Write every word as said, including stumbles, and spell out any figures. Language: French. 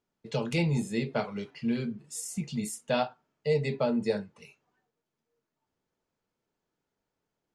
Elle est organisée par le Club Ciclista Independiente.